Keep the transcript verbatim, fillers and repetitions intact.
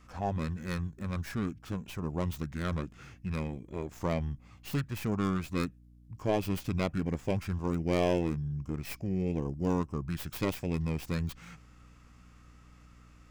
common, and, and I'm sure it sort of runs the gamut, you know, uh, from sleep disorders that cause us to not be able to function very well and go to school or work or be successful in those things,